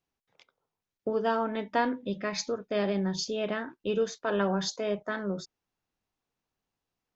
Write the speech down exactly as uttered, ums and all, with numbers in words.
Uda honetan ikasturtearen hasiera hiruzpalau asteetan luzatzen da.